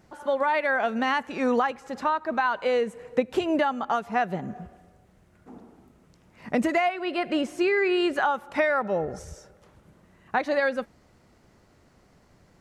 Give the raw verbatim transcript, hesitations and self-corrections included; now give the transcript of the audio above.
The gospel writer of Matthew likes to talk about is the kingdom of heaven. And today we get these series of parables. Actually, there was a